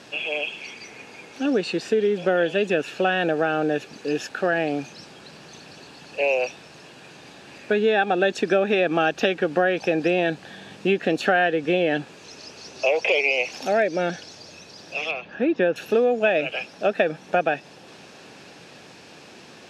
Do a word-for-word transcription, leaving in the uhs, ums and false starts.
Mm-hmm. I wish you see these birds. They just flying around this, this crane. Mm. But yeah, I'm going to let you go ahead, Ma. Take a break, and then you can try it again. Okay, then. All right, Ma. Uh-huh. He just flew away. Bye-bye. Okay, bye-bye.